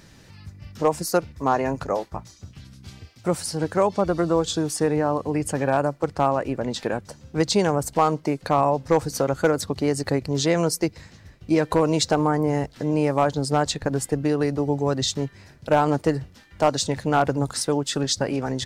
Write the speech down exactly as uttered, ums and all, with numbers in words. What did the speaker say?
Profesor Marijan Kroupa. Profesore Kroupa, dobrodošli u serijal Lica grada portala Ivanić-Grad. Većina vas pamti kao profesora hrvatskog jezika i književnosti, iako ništa manje nije važno znači kada ste bili dugogodišnji ravnatelj tadašnjeg Narodnog sveučilišta Ivanić-Grad.